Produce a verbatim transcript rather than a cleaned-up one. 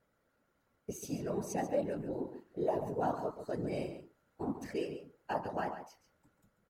Si l'on savait le mot, la voix reprenait: Entrez à droite.